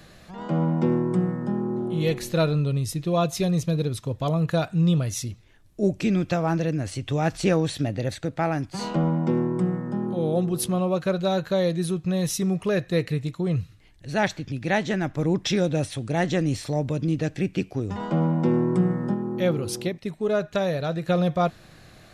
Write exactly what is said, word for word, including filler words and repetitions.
I ekstrarandoni situacija ni Smederevsko Palanka nimaj si. Ukinuta vanredna situacija u Smederevskoj Palanci. O ombudsmanova kardaka je dizutne simuklete kritikuin. Zaštitnik građana poručio da su građani slobodni da kritikuju. Euroskeptikura ta je radikalne partije.